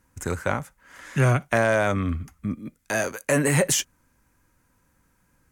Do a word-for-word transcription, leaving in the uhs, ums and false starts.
de Telegraaf. Ja. Um, uh, en...